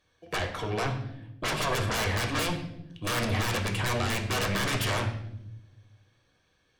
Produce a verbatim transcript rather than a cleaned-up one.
That cooler, what if I was Ray Hadley, learning how to become a better manager?